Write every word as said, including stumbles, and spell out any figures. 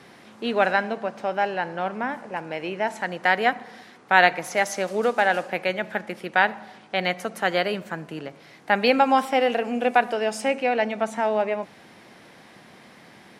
y guardando pues todas las normas, las medidas sanitarias para que sea seguro para los pequeños participar en estos talleres infantiles. También vamos a hacer el, un reparto de obsequios. El año pasado habíamos